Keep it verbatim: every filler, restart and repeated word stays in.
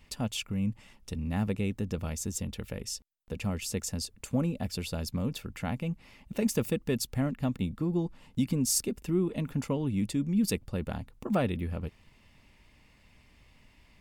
touchscreen to navigate the device's interface. The Charge six has twenty exercise modes for tracking, and thanks to Fitbit's parent company Google, you can skip through and control YouTube music playback, provided you have it.